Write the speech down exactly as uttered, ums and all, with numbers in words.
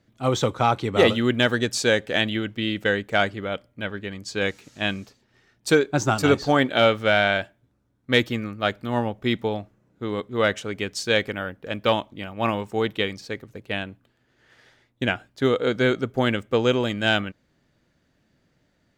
I was so cocky about yeah, it. Yeah, you would never get sick, and you would be very cocky about never getting sick. And to That's not to nice. the point of uh, making like normal people who who actually get sick and are and don't you know want to avoid getting sick if they can. You know, to uh, the the point of belittling them. And